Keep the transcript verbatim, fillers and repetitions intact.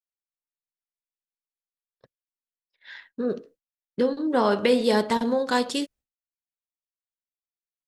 Ừ, đúng rồi, bây giờ tao muốn coi chiếc